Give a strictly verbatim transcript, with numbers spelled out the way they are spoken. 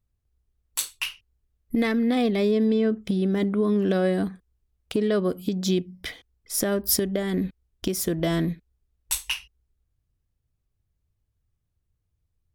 Nam Nile aye miyo pii madwong loyo ki lobo Egypt, South Sudan ki Sudan.